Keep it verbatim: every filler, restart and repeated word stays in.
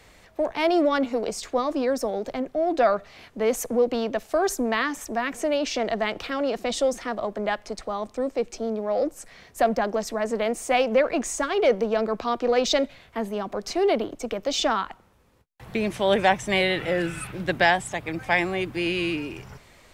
For anyone who is twelve years old and older, this will be the first mass vaccination event county officials have opened up to twelve through fifteen year olds. Some Douglas residents say they're excited the younger population has the opportunity to get the shot. Being fully vaccinated is the best. I can finally be